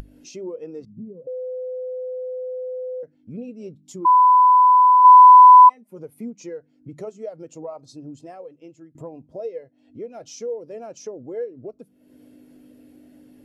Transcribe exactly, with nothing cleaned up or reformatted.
she were in this deal. You needed to for the future, because you have Mitchell Robinson, who's now an injury-prone player. You're not sure. They're not sure where, what the